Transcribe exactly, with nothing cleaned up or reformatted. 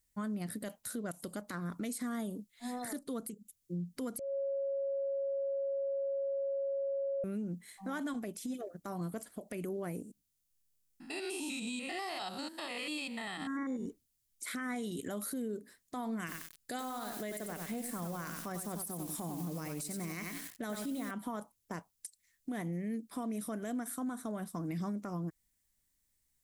มอนเนี่ยคือกระคือแบบตุ๊กตาไม่ใช่เคือออตัวจริงๆตัวจริงอ๋อแล้วว่าน้องไปเที่ยวตองอะก็จะพกไปด้วยไม่มีเลยเหรอเพิ่งเคยได้ยินอ่ะใช่ใช่แล้วคือตองอ่ะก็เลยจะแบบให้เขาอ่ะคอยสอดส่องของเอาไว้ใช่ไหมแล้วที่เนี้ยพอแบบเหมือนพอมีคนเริ่มมาเข้ามาขโมยของในห้องตอง